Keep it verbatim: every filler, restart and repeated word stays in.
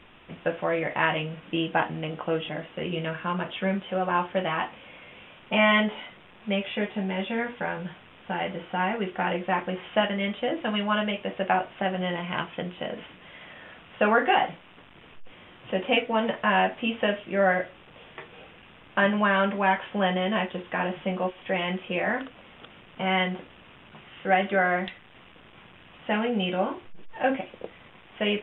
before you're adding the button enclosure, so you know how much room to allow for that. And make sure to measure from side to side. We've got exactly seven inches, and we want to make this about seven and a half inches. So we're good. So take one uh, piece of your unwound wax linen. I've just got a single strand here, and thread your sewing needle. Okay, so you